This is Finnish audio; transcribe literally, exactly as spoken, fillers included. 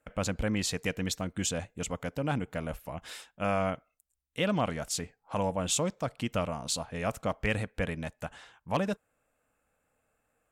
sen premissi ja tietää, mistä on kyse, jos vaikka ette ole nähnytkään leffaa. Öö, Elmariatsi haluaa vain soittaa kitaraansa ja jatkaa perheperinnettä. Valitettavasti